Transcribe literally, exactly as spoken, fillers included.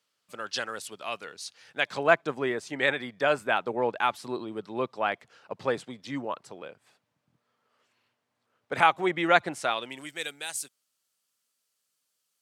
and are generous with others. And that collectively, as humanity does that, the world absolutely would look like a place we do want to live. But how can we be reconciled? I mean, we've made a mess of